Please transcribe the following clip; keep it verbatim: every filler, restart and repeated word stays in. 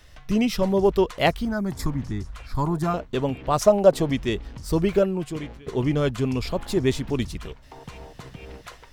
তিনি সম্ভবত একই নামের ছবিতে সরোজা এবং পাসাঙ্গা ছবিতে সোবিকান্নু চরিত্রে অভিনয়ের জন্য সবচেয়ে বেশি পরিচিত।